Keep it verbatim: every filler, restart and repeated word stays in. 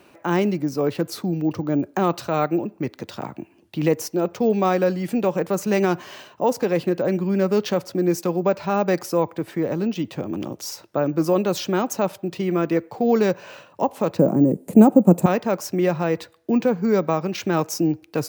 einige solcher Zumutungen ertragen und mitgetragen. Die letzten Atommeiler liefen doch etwas länger. Ausgerechnet ein grüner Wirtschaftsminister Robert Habeck sorgte für L N G-Terminals. Beim besonders schmerzhaften Thema der Kohle opferte eine knappe Parteitagsmehrheit unter hörbaren Schmerzen das